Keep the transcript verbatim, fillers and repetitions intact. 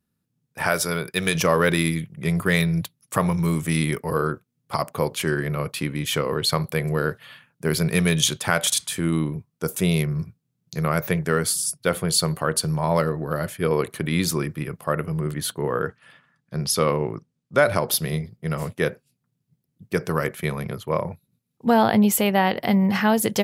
has an image already ingrained from a movie or pop culture, you know, a T V show or something where there's an image attached to the theme. You know, I think there's definitely some parts in Mahler where I feel it could easily be a part of a movie score. And so that helps me, you know, get get the right feeling as well. Well, and you say that, and how is it